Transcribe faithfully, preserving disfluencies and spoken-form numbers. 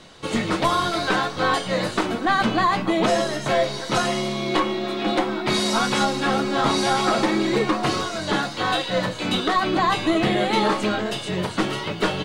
Do you want a life like this? A life like this? Well, it's safe to say, oh, no, no, no, no. Do you want a life like this? A life like this? Any alternatives?